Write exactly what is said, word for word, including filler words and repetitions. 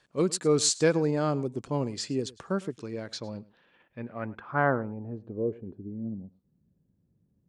Oates goes steadily on with the ponies. He is perfectly excellent and untiring in his devotion to the animals.